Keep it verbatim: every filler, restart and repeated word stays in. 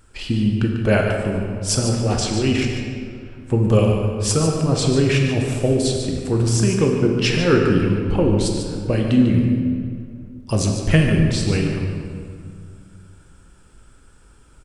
He prepared for self-laceration, from the self-laceration of falsity for the sake of the charity imposed by the new, as a penance later.